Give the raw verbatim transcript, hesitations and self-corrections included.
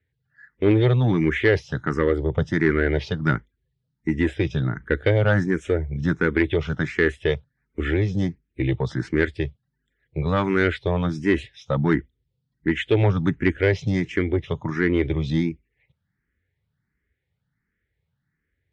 Он вернул ему счастье, казалось бы, потерянное навсегда. И действительно, какая разница, где ты обретешь это счастье, в жизни или после смерти? Главное, что оно здесь, с тобой. Ведь что может быть прекраснее, чем быть в окружении друзей,